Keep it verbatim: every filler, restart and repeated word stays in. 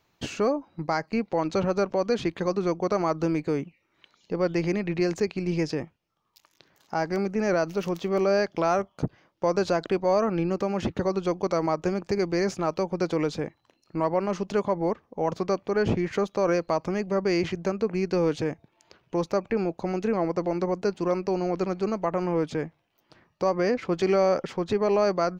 একশো বাকি পঞ্চাশ হাজার পদে শিক্ষাগত যোগ্যতা মাধ্যমিকই। এবার দেখে নিই ডিটেলসে কী লিখেছে। আগামী দিনে রাজ্য সচিবালয়ে ক্লার্ক পদে চাকরি পাওয়ার ন্যূনতম শিক্ষাগত যোগ্যতা মাধ্যমিক থেকে বেড়ে স্নাতক হতে চলেছে। নবান্ন সূত্রে খবর, অর্থ দপ্তরের শীর্ষ স্তরে প্রাথমিকভাবে এই সিদ্ধান্ত গৃহীত হয়েছে। প্রস্তাবটি মুখ্যমন্ত্রী মমতা বন্দ্যোপাধ্যায়ের চূড়ান্ত অনুমোদনের জন্য পাঠানো হয়েছে। তবে সচিবালয় সচিবালয় বাদ